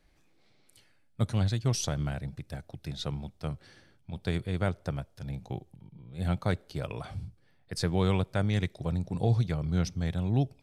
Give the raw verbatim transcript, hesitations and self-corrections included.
No kyllähän se jossain määrin pitää kutinsa, mutta, mutta ei, ei välttämättä niin kuin ihan kaikkialla. Et se voi olla, tämä mielikuva niin kuin ohjaa myös meidän lu,